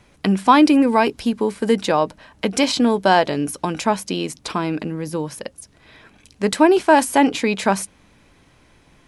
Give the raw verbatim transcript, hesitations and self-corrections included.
and finding the right people for the job additional burdens on trustees' time and resources. The twenty-first century trust